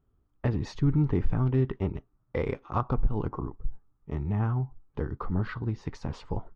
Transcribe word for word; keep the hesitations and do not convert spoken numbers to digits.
As a student, they founded an a cappella group, and now they're commercially successful.